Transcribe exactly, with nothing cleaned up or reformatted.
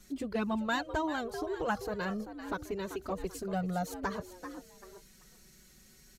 juga memantau langsung pelaksanaan vaksinasi covid sembilan belas tahap